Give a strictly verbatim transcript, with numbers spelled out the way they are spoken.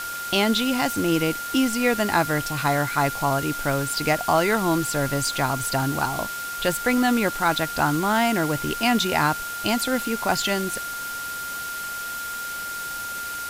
Angie has made it easier than ever to hire high-quality pros to get all your home service jobs done well. Just bring them your project online or with the Angie app, answer a few questions,